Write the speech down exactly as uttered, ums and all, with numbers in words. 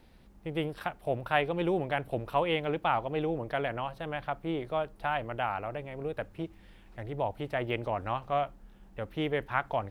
จริงๆผมใครก็ไม่รู้เหมือนกันผมเขาเองกันหรือเปล่าก็ไม่รู้เหมือนกันแหละเนาะใช่ไหมครับพี่ก็ใช่มาด่าเราได้ไงไม่รู้แต่พี่อย่างที่บอกพี่ใจเย็นก่อนเนาะก็เดี๋ยวพี่ไปพักก่อน